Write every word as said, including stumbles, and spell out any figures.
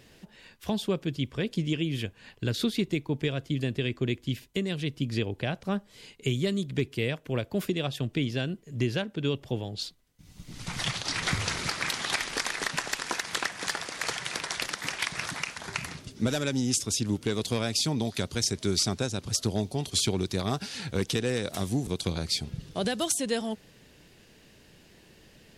François Petitpré, qui dirige la Société coopérative d'intérêt collectif énergétique zéro quatre, et Yannick Becker pour la Confédération paysanne des Alpes de Haute-Provence. Madame la ministre, s'il vous plaît, votre réaction donc après cette synthèse, après cette rencontre sur le terrain, euh, quelle est à vous votre réaction ? Alors d'abord, c'est des rencontres